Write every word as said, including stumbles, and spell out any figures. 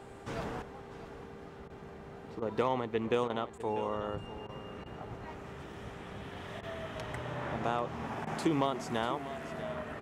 So the dome had been building up for about two months now.